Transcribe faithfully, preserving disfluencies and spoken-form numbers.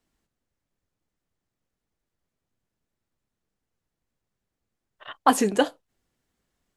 아, 진짜?